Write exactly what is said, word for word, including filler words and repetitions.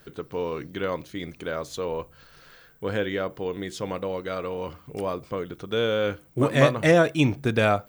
ute på grönt fint gräs och, och härja på midsommardagar och, och allt möjligt. Och, det, och man, är, man... är inte det